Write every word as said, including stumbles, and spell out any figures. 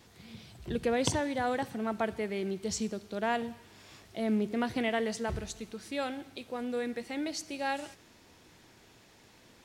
Lo que vais a oír ahora forma parte de mi tesis doctoral. Eh, mi tema general es la prostitución y cuando empecé a investigar